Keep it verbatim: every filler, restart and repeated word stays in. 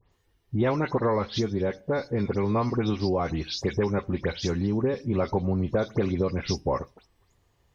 Hi ha una correlació directa entre el nombre d'usuaris que té una aplicació lliure i la comunitat que li dóna suport.